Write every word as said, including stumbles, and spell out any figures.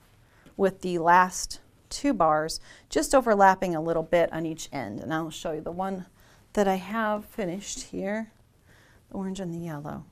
with the last two bars, just overlapping a little bit on each end. And I'll show you the one that I have finished here, the orange and the yellow.